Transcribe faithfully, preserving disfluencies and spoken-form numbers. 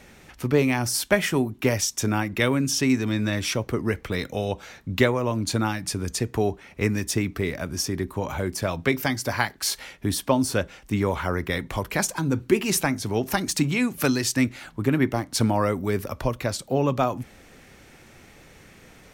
for being our special guest tonight. Go and see them in their shop at Ripley, or go along tonight to the tipple in the teepee at the Cedar Court Hotel. Big thanks to Hacks, who sponsor the Your Harrogate podcast. And the biggest thanks of all, thanks to you for listening. We're going to be back tomorrow with a podcast all about